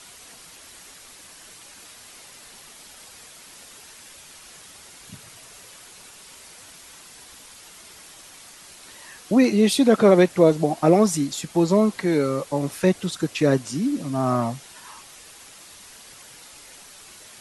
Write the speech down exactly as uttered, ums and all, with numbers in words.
Oui, je suis d'accord avec toi. Bon, allons-y. Supposons que, euh, on fait tout ce que tu as dit. On a,